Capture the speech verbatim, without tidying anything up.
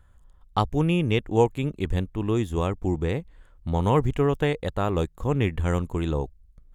আপুনি নেটৱৰ্কিং ইভেণ্টটোলৈ যোৱাৰ পূৰ্বে মনৰ ভিতৰতে এটা লক্ষ্য নিৰ্ধাৰণ কৰি লওক।